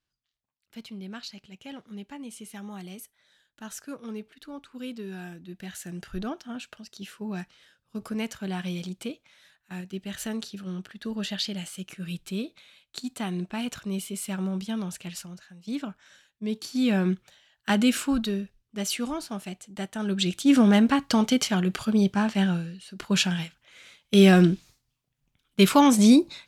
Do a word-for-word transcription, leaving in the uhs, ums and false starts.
en fait une démarche avec laquelle on n'est pas nécessairement à l'aise parce qu'on est plutôt entouré de, euh, de personnes prudentes. Hein. Je pense qu'il faut euh, reconnaître la réalité. Euh, des personnes qui vont plutôt rechercher la sécurité, quitte à ne pas être nécessairement bien dans ce qu'elles sont en train de vivre, mais qui, euh, à défaut de, d'assurance en fait, d'atteindre l'objectif, vont même pas tenter de faire le premier pas vers euh, ce prochain rêve. Et euh, des fois on se dit